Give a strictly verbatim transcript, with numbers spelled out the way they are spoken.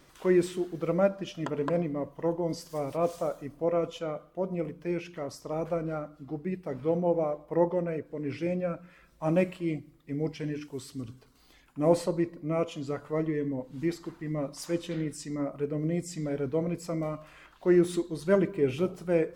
koji su u dramatičnim vremenima progonstva, rata i poraća podnijeli teška stradanja, gubitak domova, progone i poniženja, a neki i mučeničku smrt. Na osobit način zahvaljujemo biskupima, svećenicima, redovnicima i redovnicama koji su uz velike žrtve